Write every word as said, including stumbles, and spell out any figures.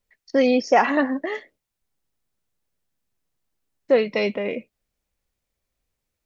试一下。对对对。